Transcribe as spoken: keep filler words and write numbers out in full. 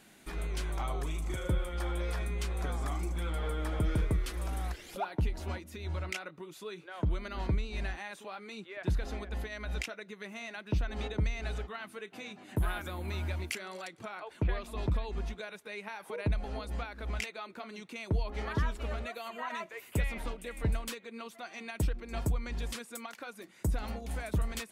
Are we good? Cause I'm good. Fly kicks, white tee, but I'm not a Bruce Lee. No. Women on me and I ask why me. Yeah. Discussion with the fam as I try to give a hand. I'm just trying to be the man as a grind for the key. Eyes on me, got me feeling like pop. Okay. World so cold, but you gotta stay hot for that number one spot. Cause my nigga, I'm coming, you can't walk in my shoes. Cause my nigga, I'm running. Guess I'm so different, no nigga, no stunting. Not tripping, enough women just missing my cousin. Time move fast, reminiscing.